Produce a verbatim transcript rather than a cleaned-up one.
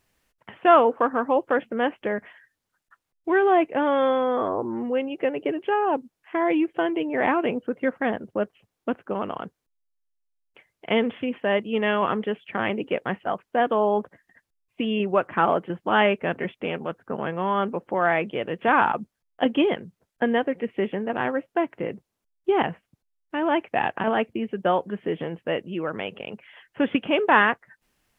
So for her whole first semester, we're like, um, when are you going to get a job? How are you funding your outings with your friends? What's what's going on? And she said, you know, I'm just trying to get myself settled, see what college is like, understand what's going on before I get a job. Again, another decision that I respected. Yes, I like that. I like these adult decisions that you are making. So she came back